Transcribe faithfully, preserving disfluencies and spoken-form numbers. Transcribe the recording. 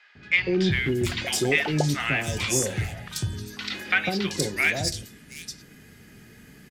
into your inside world. Funny story, right?